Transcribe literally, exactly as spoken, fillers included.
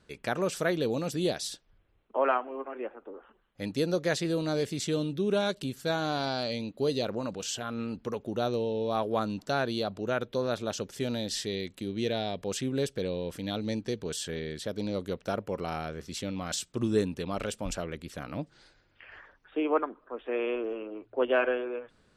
Eh, Carlos Fraile, buenos días. Hola, muy buenos días a todos. Entiendo que ha sido una decisión dura, quizá en Cuéllar, bueno, pues han procurado aguantar y apurar todas las opciones eh, que hubiera posibles, pero finalmente pues eh, se ha tenido que optar por la decisión más prudente, más responsable quizá, ¿no? Sí, bueno, pues eh, Cuéllar eh,